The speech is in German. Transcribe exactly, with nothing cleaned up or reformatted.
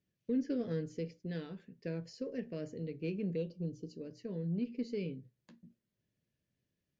Unserer Ansicht nach darf so etwas in der gegenwärtigen Situation nicht geschehen.